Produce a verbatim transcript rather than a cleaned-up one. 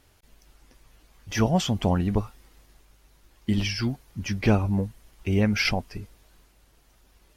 Durant son temps libre, il joue du garmon et aime chanter.